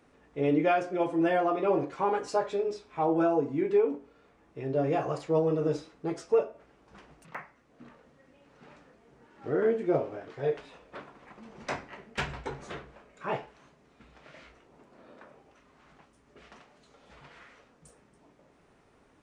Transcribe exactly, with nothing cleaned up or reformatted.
And you guys can go from there. Let me know in the comment sections how well you do. And uh, yeah, let's roll into this next clip. Where'd you go, bagpipes? Hi.